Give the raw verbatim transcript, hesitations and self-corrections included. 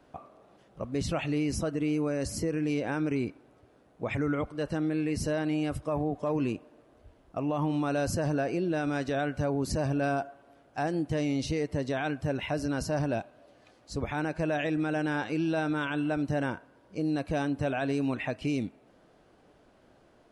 رب اشرح لي صدري ويسر لي أمري واحلل عقدة من لساني يفقه قولي. اللهم لا سهل إلا ما جعلته سهلا، أنت إن شئت جعلت الحزن سهلا. سبحانك لا علم لنا إلا ما علمتنا إنك أنت العليم الحكيم.